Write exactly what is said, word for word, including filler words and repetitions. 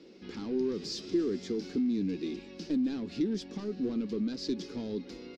Power of Spiritual Community. And now here's part one of a message called